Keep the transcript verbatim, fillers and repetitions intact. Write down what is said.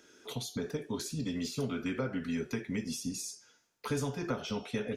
transmettait aussi l'émission de débat Bibliothèque Médicis, présentée par Jean-Pierre